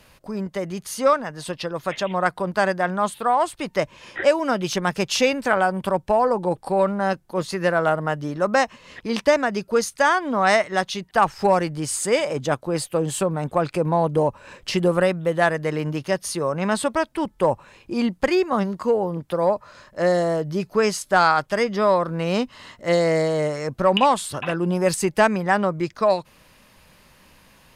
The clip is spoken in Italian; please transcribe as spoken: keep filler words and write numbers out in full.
quinta edizione, adesso ce lo facciamo raccontare dal nostro ospite, e uno dice: ma che c'entra l'antropologo con Considera l'armadillo? Beh, il tema di quest'anno è la città fuori di sé, e già questo insomma in qualche modo ci dovrebbe dare delle indicazioni, ma soprattutto il primo incontro eh, di questa tre giorni eh, promossa dall'Università Milano Bicocca